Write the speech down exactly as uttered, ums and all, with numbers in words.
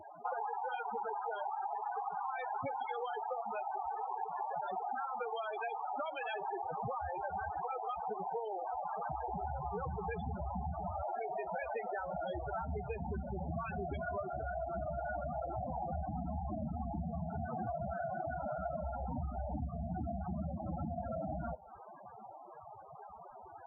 I deserve to be said. I'm picking away from them. They found a way, they dominated the play, they had to go back to the ball. The opposition is defending Galloway, but that resistance was finally been closer.